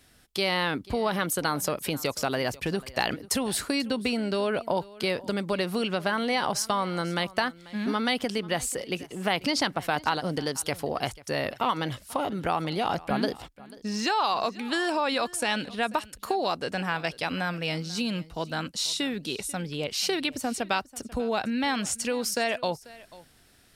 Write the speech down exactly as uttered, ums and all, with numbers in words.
På hemsidan så finns det också alla deras produkter. Trosskydd och bindor, och de är både vulvavänliga och svanenmärkta. Mm. Man märker att Libresse verkligen kämpar för att alla underliv ska få ett, ja, men få en bra miljö, ett bra liv. Ja, och vi har ju också en rabattkod den här veckan, nämligen Gynpodden tjugo, som ger tjugo procent rabatt på menstrosor och